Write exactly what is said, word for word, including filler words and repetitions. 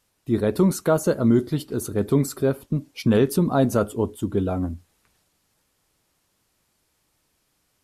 Die Rettungsgasse ermöglicht es Rettungskräften, schnell zum Einsatzort zu gelangen.